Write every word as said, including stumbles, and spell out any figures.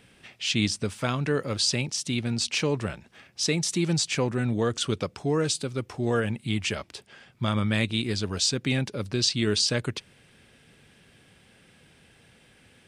She's the founder of Saint Stephen's Children. Saint Stephen's Children works with the poorest of the poor in Egypt. Mama Maggie is a recipient of this year's Secretary